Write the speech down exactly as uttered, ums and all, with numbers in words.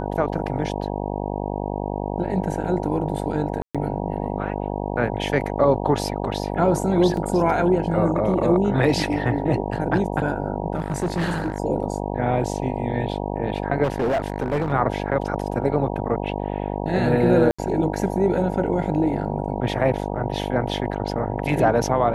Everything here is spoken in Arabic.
بتاع قلت لك المشط. لا انت سألت برضه سؤال تقريبا يعني. طيب مش فاكر. اه كرسي كرسي اه بس انا كرسي جاوبت خلاص. بسرعة قوي عشان اه انا ذكي اه اه قوي ماشي. وحريف، فانت ما حسيتش انت سألت السؤال اصلا. يا سيدي ماشي ماشي. حاجة في لا في التلاجة ما يعرفش، حاجة بتتحط في التلاجة وما بتبردش. اه انا كده آه لو لو كسبت دي يبقى انا فرق واحد ليا عامة. مش عارف، ما عنديش ما عنديش فكرة بصراحة، جديدة عليا، صعبة عليا.